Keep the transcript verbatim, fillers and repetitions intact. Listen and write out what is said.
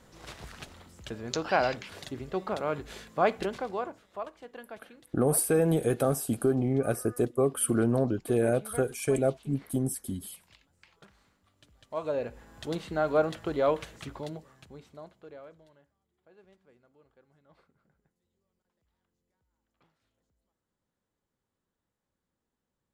Vem teu caralho, vem teu caralho. Vai, tranca agora. Fala que você é trancatinho. L'enseigne est ainsi connue à cette époque sous le nom de théâtre Chelapoutinski. Ó, galera, vou ensinar agora um tutorial de como... Vou ensinar um tutorial, é bom, né? Faz evento, velho. Na boa, não quero morrer, não.